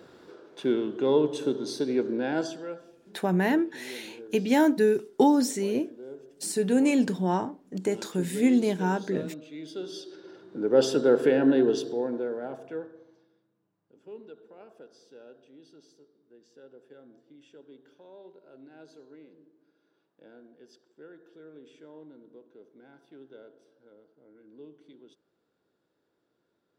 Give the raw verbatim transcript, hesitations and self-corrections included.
To go to the city of Nazareth. Toi-même, eh bien de oser se donner le droit d'être vulnérable. The rest of their family was born thereafter, of whom the prophets said, Jesus, they said of him, he shall be called a Nazarene. And it's very clearly shown in the book of Matthew that uh, in Luke he was